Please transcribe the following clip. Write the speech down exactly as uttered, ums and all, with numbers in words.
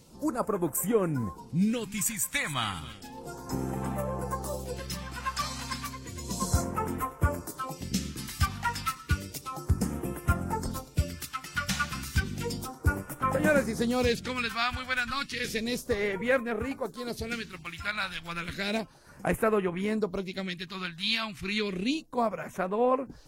Una producción Notisistema. Señoras y señores, ¿cómo les va? Muy buenas noches en este viernes rico aquí en la zona metropolitana de Guadalajara. Ha estado lloviendo prácticamente todo el día, un frío rico, abrasador,